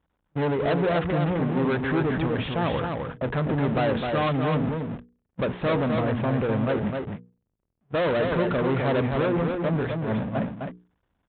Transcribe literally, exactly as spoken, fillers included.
Nearly every afternoon we were treated to a shower, accompanied by a strong wind, but seldom by thunder and lightning. Though at Coca we had a brilliant thunderstorm at night.